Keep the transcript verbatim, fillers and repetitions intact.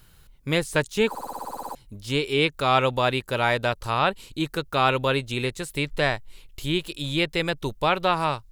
में सच्चैं खुश आं जे एह् कारोबारी कराए दा थाह्‌र इक कारोबारी जिले च स्थित ऐ। ठीक इ'यै ते में तुप्पा 'रदा हा।